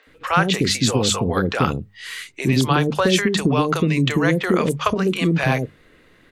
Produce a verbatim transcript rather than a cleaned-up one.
projects he's also worked on. It is my pleasure to welcome the Director of Public Impact,